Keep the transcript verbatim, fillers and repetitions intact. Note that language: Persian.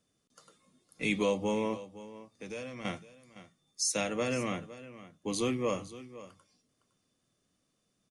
ای بابا، پدر من، سرور من، بزرگوار